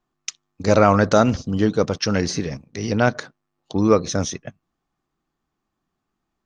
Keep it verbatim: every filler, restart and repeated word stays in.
Gerra honetan milioika pertsona hil ziren, gehienak juduak izan ziren.